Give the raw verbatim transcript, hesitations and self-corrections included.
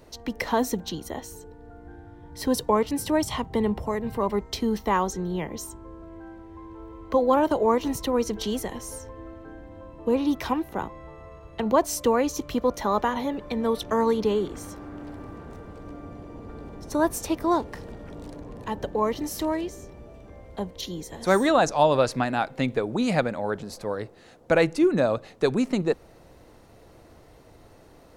because of Jesus. So his origin stories have been important for over two thousand years. But what are the origin stories of Jesus? Where did he come from? And what stories did people tell about him in those early days? So let's take a look at the origin stories of Jesus. So I realize all of us might not think that we have an origin story, but I do know that we think that